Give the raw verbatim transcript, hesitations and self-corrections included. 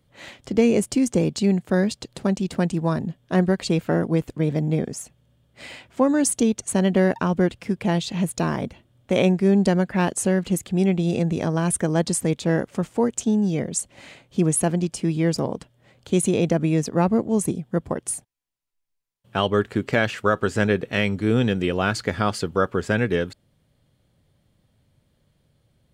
Today is Tuesday, June first, twenty twenty-one. I'm Brooke Schaefer with Raven News. Former state Senator Albert Kukesh has died. The Angoon Democrat served his community in the Alaska legislature for fourteen years. He was seventy-two years old. K C A W's Robert Woolsey reports. Albert Kukesh represented Angoon in the Alaska House of Representatives.